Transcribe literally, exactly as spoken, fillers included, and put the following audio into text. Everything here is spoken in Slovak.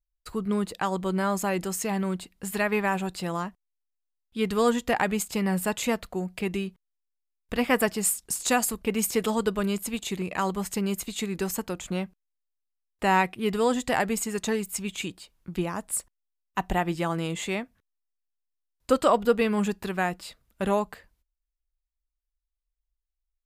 schudnúť alebo naozaj dosiahnuť zdravie vášho tela, je dôležité, aby ste na začiatku, kedy prechádzate z času, kedy ste dlhodobo necvičili alebo ste necvičili dostatočne, tak je dôležité, aby ste začali cvičiť viac a pravidelnejšie. Toto obdobie môže trvať rok,